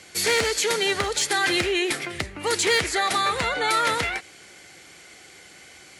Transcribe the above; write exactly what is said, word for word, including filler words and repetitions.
Սերը չունի ոչ տարիք, ոչ էլ ժամանակ